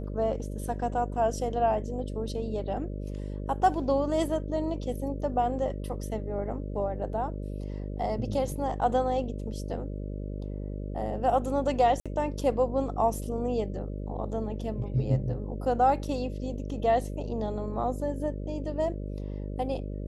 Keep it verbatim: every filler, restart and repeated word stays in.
ve işte sakatat tarzı şeyler haricinde çoğu şeyi yerim. Hatta bu doğu lezzetlerini kesinlikle ben de çok seviyorum bu arada. Ee, bir keresinde Adana'ya gitmiştim. Ee, ve Adana'da gerçekten kebabın aslını yedim. O Adana kebabı yedim. O kadar keyifliydi ki gerçekten inanılmaz lezzetliydi ve hani